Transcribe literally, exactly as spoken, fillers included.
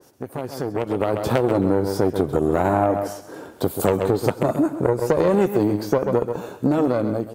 If I say, what did I tell them? They'll say to relax, to focus on. They'll say anything except that, no, they're making